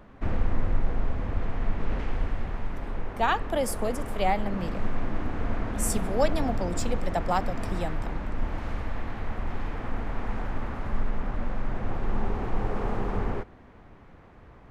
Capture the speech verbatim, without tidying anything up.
Как происходит в реальном мире? Сегодня мы получили предоплату от клиента.